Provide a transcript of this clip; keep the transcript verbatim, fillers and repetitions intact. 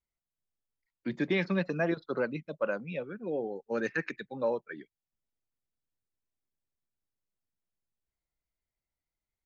¿Y tú tienes un escenario surrealista para mí, a ver, o, o deseas que te ponga otro yo?